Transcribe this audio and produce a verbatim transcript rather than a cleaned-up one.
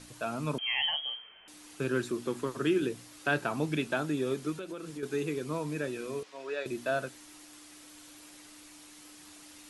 estaba normal, pero el susto fue horrible. O sea, estábamos gritando y yo, ¿tú te acuerdas que yo te dije que no, mira, yo no voy a gritar?